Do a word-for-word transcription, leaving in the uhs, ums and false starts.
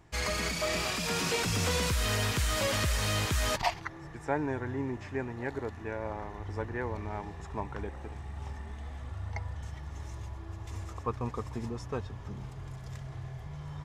Специальные раллийные члены негра для разогрева на выпускном коллекторе. Потом как-то их достать оттуда.